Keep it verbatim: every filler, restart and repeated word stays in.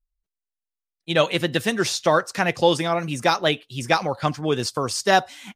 you know, if a defender starts kind of closing out on him, he's got like, he's got more comfortable with his first step.